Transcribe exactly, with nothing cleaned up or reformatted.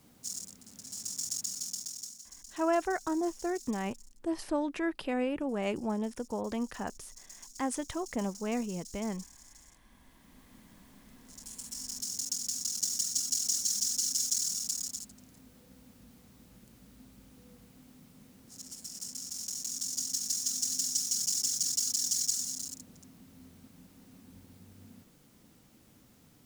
However, on the third night, the soldier carried away one of the golden cups as a token of where he had been.